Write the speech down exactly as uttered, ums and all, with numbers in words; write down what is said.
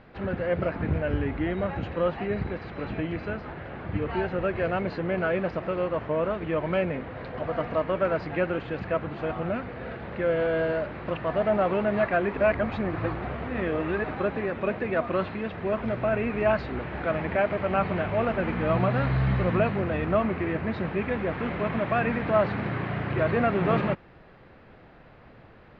Έμπρακτη την αλληλεγγύη μας, τους πρόσφυγες και στις προσφύγισσες, οι οποίες εδώ και ενάμιση μήνα είναι σε αυτό το χώρο, διωγμένοι από τα στρατόπεδα συγκέντρωσης ουσιαστικά που τους έχουν και προσπαθώντα να βρουν μια καλύτερη. Κάποιοι συνειδητές. Πρόκειται για πρόσφυγες που έχουν πάρει ήδη άσυλο. Που κανονικά έπρεπε να έχουν όλα τα δικαιώματα που προβλέπουν οι νόμοι και οι διεθνείς συνθήκες για αυτούς που έχουν πάρει ήδη το άσυλο. Και αντί να τους δώσουμε